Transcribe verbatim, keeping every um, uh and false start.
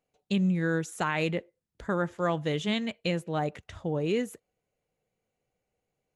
in your side peripheral vision is like toys